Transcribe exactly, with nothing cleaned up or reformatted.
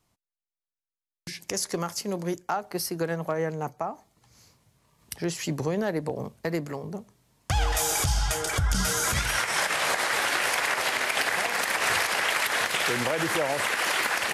Qu'est-ce que Martine Aubry a que Ségolène Royal n'a pas? Je suis brune, elle est, blonde. Elle est blonde. C'est une vraie différence.